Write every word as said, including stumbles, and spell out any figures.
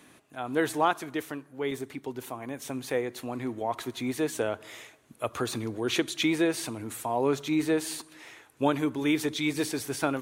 Um, there's lots of different ways that people define it. Some say it's one who walks with Jesus, a, a person who worships Jesus, someone who follows Jesus, one who believes that Jesus is the Son of